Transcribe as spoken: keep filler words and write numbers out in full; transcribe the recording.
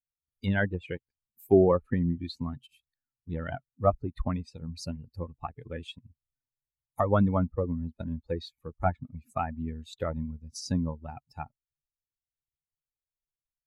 in our district for free and reduced lunch, we are at roughly twenty-seven percent of the total population. Our one-to-one program has been in place for approximately five years, starting with a single laptop.